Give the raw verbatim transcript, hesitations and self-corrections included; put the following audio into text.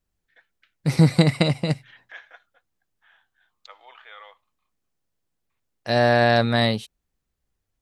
طب قول خيارات. آه ماشي.